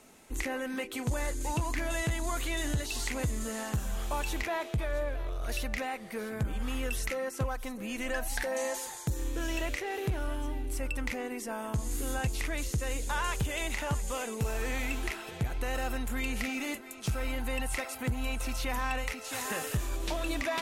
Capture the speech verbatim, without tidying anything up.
Tell it, make it wet. Ooh, girl, it ain't working unless you're sweating now. Arch your back, girl. Arch your back, girl. Meet me upstairs so I can beat it upstairs. Leave that teddy on. Take them panties off. Like Trey say, I can't help but wait. Got that oven preheated. Trey invented sex, but he ain't teach you how to. Teach you how to. On your back.